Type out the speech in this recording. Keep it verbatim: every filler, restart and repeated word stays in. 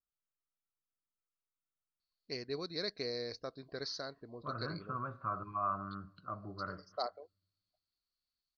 E devo dire che è stato interessante, molto Guarda, io non sono carino. mai stato a, a Sei mai Bucarest. stato?